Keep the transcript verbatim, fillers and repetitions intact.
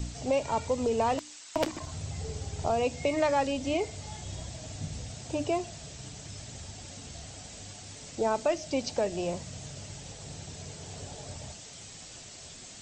में आपको मिला लीजिए और एक पिन लगा लीजिए। ठीक है, यहाँ पर स्टिच कर दिए।